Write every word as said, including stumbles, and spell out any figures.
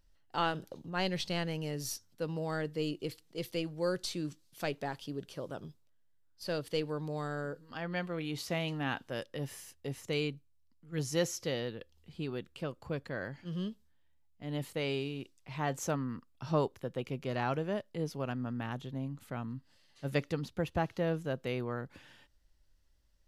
Um, my understanding is the more they, if if they were to fight back, he would kill them. So if they were more, I remember you saying that that if if they resisted, he would kill quicker, mm-hmm. and if they had some hope that they could get out of it, is what I'm imagining from a victim's perspective, that they were